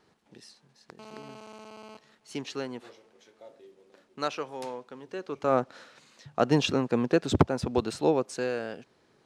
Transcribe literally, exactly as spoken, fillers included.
Сім членів нашого комітету та один член комітету з питань свободи слова. Це